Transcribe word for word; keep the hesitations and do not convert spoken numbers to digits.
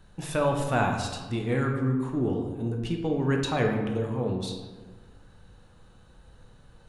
fell fast, the air grew cool, and the people were retiring to their homes.